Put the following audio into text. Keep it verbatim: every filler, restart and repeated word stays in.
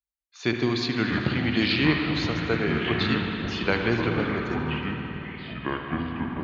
C'était aussi le lieu privilégié où s'installait Ottier si la glaise le permettait.